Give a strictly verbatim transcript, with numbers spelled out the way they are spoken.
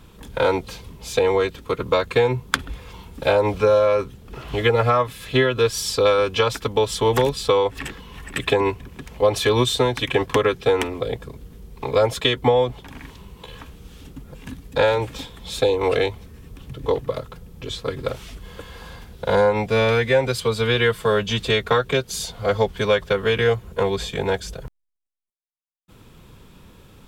and same way to put it back in. And uh, you're gonna have here this uh, adjustable swivel, so you can, once you loosen it, you can put it in like landscape mode, and same way to go back, just like that. And uh, again, this was a video for G T A Car Kits. I hope you liked that video, and we'll see you next time.